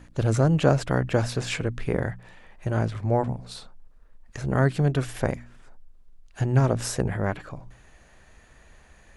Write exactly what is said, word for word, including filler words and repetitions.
that as unjust our justice should appear in eyes of mortals is an argument of faith, and not of sin heretical.